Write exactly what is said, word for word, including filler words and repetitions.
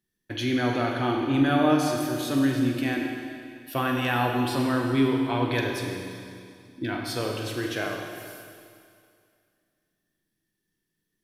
at gmail dot com. Email us if for some reason you can't find the album somewhere. We will, I'll get it to you. You know, so just reach out.